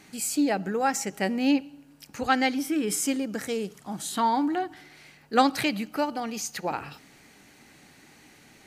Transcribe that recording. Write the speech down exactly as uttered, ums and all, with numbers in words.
ici à Blois cette année pour analyser et célébrer ensemble l'entrée du corps dans l'histoire.